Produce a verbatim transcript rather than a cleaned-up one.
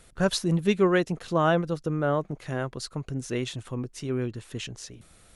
Perhaps the invigorating climate of the mountain camp was compensation for material deficiency.